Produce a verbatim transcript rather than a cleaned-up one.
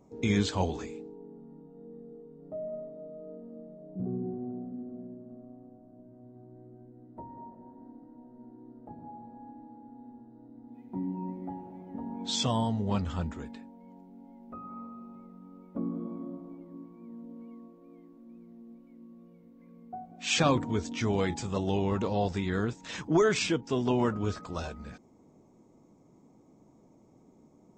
is holy. Psalm one hundred. Shout with joy to the Lord, all the earth. Worship the Lord with gladness.